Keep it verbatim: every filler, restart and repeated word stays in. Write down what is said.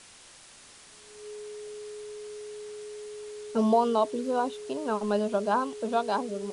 O Monopoly eu acho que não, mas eu jogava, eu jogava